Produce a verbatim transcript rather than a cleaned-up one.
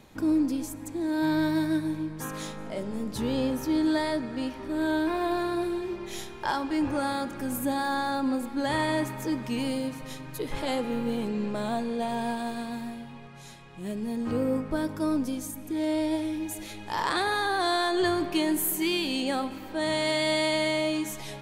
On these times and the dreams we left behind, I'll be glad, cause I'm as blessed to give to have you in my life. And I look back on these days, I look and see your face.